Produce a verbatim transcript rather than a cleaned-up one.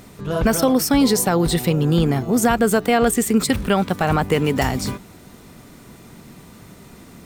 Nas soluções de saúde feminina, usadas até ela se sentir pronta para a maternidade.